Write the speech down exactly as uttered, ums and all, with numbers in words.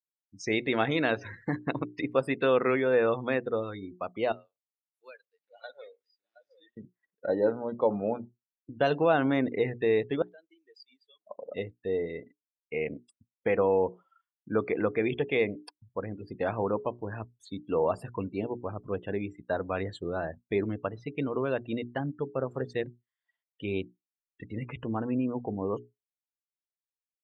Sí, ¿te imaginas? Un tipo así todo rubio de dos metros y papeado. Fuerte, claro, sí. Allá es muy común. Tal cual, men, este, estoy bastante indeciso, este, em, pero lo que lo que he visto es que, por ejemplo, si te vas a Europa, pues, a si lo haces con tiempo, puedes aprovechar y visitar varias ciudades, pero me parece que Noruega tiene tanto para ofrecer que te tienes que tomar mínimo como dos